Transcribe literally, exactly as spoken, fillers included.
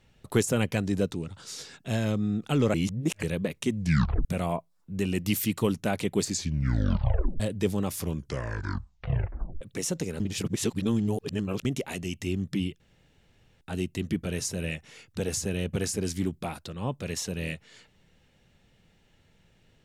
Questa è una candidatura. Um, allora, beh, che però delle difficoltà che questi signori eh, devono affrontare. Pensate che ha dei tempi ha dei tempi per essere per essere per essere sviluppato, no? Per essere